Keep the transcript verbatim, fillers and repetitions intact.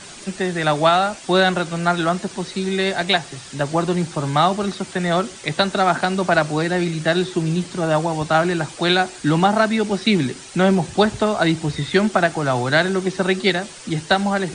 de la UADA puedan retornar lo antes posible a clases. De acuerdo a lo informado por el sostenedor, están trabajando para poder habilitar el suministro de agua potable en la escuela lo más rápido posible. Nos hemos puesto a disposición para colaborar en lo que se requiera y estamos al